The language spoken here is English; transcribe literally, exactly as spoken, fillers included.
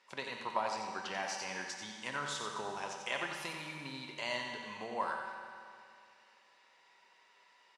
Confident improvising over jazz standards, The Inner Circle has everything you need and more.